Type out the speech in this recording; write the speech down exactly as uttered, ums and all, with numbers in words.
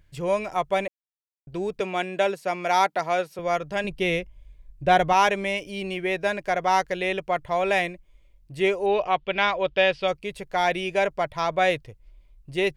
Zhong अपन दूतमंडल सम्राट हर्षवर्धन के दरबारमे ई निवेदन करबाक लेल पठओलनि जे ओ अपना ओतयसँ किछु कारीगर पठाबथि जे